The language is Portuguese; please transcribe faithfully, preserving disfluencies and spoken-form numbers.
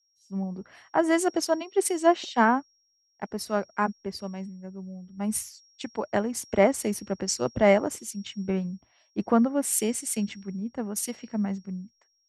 do mundo. Às vezes a pessoa nem precisa achar a pessoa a pessoa mais linda do mundo, mas, tipo, ela expressa isso pra pessoa, pra ela se sentir bem. E quando você se sente bonita, você fica mais bonita.